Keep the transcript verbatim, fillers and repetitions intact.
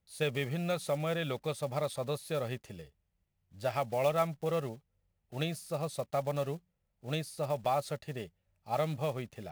ସେ ବିଭିନ୍ନ ସମୟରେ ଲୋକସଭାର ସଦସ୍ୟ ରହିଥିଲେ, ଯାହା ବଳରାମପୁରରୁ ଉଣେଇଶ ଶହ ସତାବନ ରୁ ଉଣେଇଶ ଶହ ବାଷଠି ରେ ଆରମ୍ଭ ହୋଇଥିଲା ।